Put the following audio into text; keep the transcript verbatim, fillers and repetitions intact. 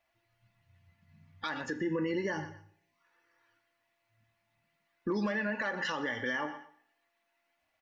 อ่านหนังสือพิมพ์วันนี้หรือยังรู้ไหมในนั้นกลายเป็นข่าวใหญ่ไปแล้ว